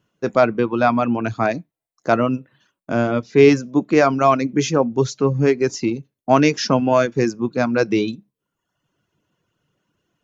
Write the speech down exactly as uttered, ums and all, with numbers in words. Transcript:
তে পারবে বলে আমার মনে হয়। কারণ আ ফেসবুকে আমরা অনেক বেশি অভ্যস্ত হয়ে গেছি। অনেক সময় ফেসবুকে আমরা দেই।